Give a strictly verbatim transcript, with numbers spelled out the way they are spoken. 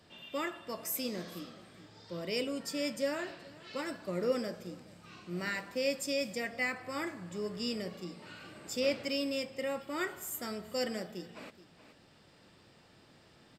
પણ પક્ષી નથી, ભરેલું છે જળ પણ ઘડો નથી, માથે છે જટા પણ જોગી નથી, છે ત્રિનેત્ર પણ શંકર નથી।